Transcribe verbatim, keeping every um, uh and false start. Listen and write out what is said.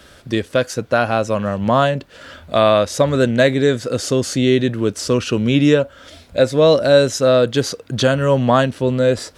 the effects that that has on our mind, uh, some of the negatives associated with social media, as well as uh, just general mindfulness